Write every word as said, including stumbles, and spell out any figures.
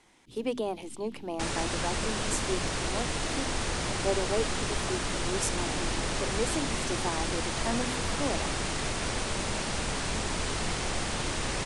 He began his new command by directing his fleet to the north of Cuba, where to wait for the fleet from Loose Land, but missing his design, they determined for Florida.